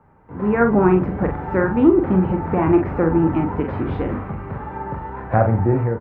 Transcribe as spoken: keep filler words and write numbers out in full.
We are going to put serving in Hispanic Serving Institution. Having been here